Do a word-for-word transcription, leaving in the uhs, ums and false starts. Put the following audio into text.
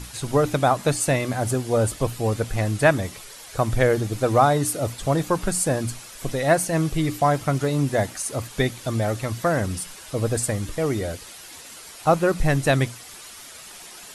is worth about the same as it was before the pandemic, compared with the rise of twenty-four percent for the S and P five hundred index of big American firms over the same period. Other pandemic